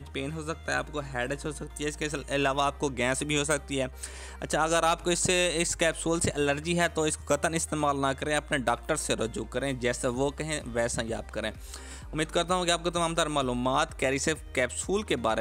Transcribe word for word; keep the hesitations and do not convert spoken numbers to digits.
Pen हो सकता है, आपको हेडेक हो सकती है, इसके अलावा आपको गैस भी हो सकती है। अच्छा, अगर आपको इससे इस कैप्सूल से एलर्जी है तो इसको कतई इस्तेमाल ना करें, अपने डॉक्टर से रजू करें, जैसा वो कहें वैसा ही आप करें। उम्मीद करता हूँ कि आपको तमाम तरह मालूमात कैरिसेप कैप्सूल के बारे